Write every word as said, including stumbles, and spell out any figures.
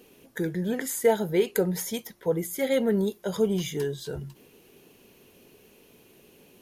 que l'île servait comme site pour les cérémonies religieuses.